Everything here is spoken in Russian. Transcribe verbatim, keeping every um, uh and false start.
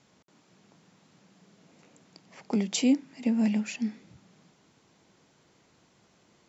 включи революшн